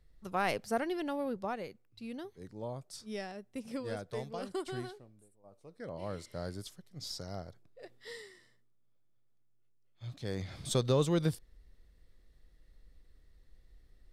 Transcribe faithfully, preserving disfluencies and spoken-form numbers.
the vibes. I don't even know where we bought it. Do you know? Big Lots. Yeah, I think it was. Yeah, don't buy trees from Big Lots. Look at ours, guys. It's freaking sad. Okay, so those were the. Th